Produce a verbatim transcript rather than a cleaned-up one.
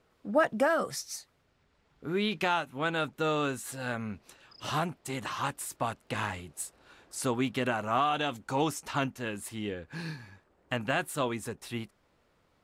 What ghosts? We got one of those, um, haunted hotspot guides. So we get a lot of ghost hunters here. And that's always a treat.